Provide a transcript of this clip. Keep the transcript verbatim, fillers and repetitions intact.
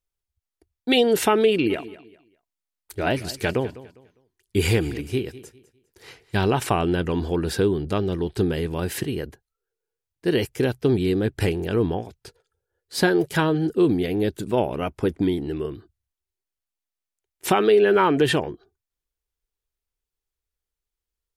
Min familj. Jag älskar dem. I hemlighet. I alla fall när de håller sig undan och låter mig vara i fred. Det räcker att de ger mig pengar och mat. Sen kan umgänget vara på ett minimum. Familjen Andersson.